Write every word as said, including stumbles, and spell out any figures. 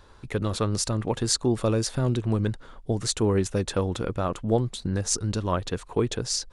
He could not understand what his schoolfellows found in women, or the stories they told about wantonness and delight of coitus.